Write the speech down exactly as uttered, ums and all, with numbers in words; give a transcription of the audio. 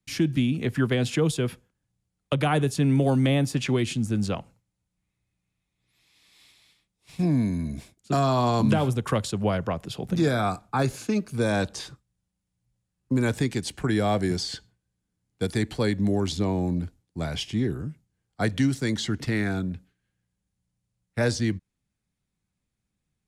should be, if you're Vance Joseph, a guy that's in more man situations than zone. Hmm. So um, that was the crux of why I brought this whole thing. Yeah, up. I think that, I mean, I think it's pretty obvious that they played more zone last year. I do think Surtain has the